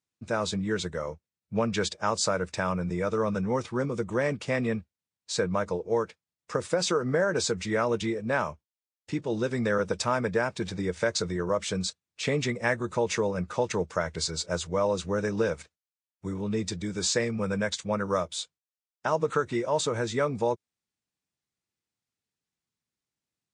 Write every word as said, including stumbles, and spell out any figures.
thousand years ago, one just outside of town and the other on the north rim of the Grand Canyon," said Michael Oort, professor emeritus of geology at N U. People living there at the time adapted to the effects of the eruptions, changing agricultural and cultural practices as well as where they lived. "We will need to do the same when the next one erupts." Albuquerque also has young volcanoes.